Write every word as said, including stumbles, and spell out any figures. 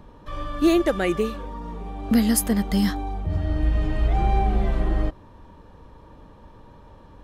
ఏంటమ్మా ఇది? వెళ్ళొస్తానత్తయ్య.